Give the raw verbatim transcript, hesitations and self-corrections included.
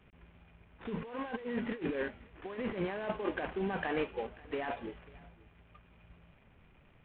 Su forma del Trigger fue diseñada por Kazuma Kaneko, de Atlus.